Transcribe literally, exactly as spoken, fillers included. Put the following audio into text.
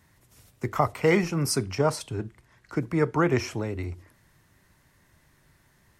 The Caucasian suggested could be a British lady.